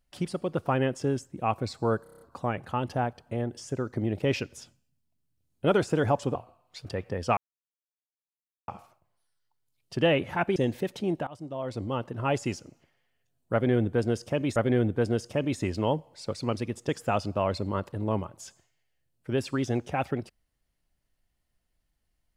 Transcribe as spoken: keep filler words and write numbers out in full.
keeps up with the finances, the office work, client contact, and sitter communications. Another sitter helps with some take days off. Today, Happy is in fifteen thousand dollars a month in high season. Revenue in the business can be revenue in the business can be seasonal, so sometimes it gets six thousand dollars a month in low months. For this reason, Catherine